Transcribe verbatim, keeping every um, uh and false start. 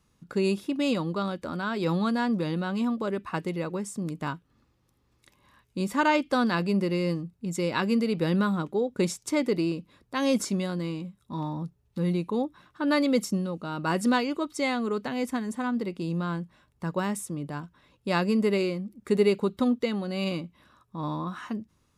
그의 힘의 영광을 떠나 영원한 멸망의 형벌을 받으리라고 했습니다. 이 살아있던 악인들은 이제 악인들이 멸망하고 그 시체들이 땅의 지면에 어, 널리고 하나님의 진노가 마지막 일곱 재앙으로 땅에 사는 사람들에게 임한다고 하였습니다. 이 악인들의 그들의 고통 때문에 어, 한,